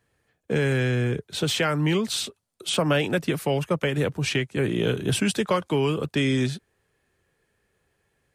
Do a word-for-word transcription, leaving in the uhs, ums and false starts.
Øh, så Sean Mills, som er en af de her forskere bag det her projekt, jeg, jeg, jeg synes, det er godt gået, og det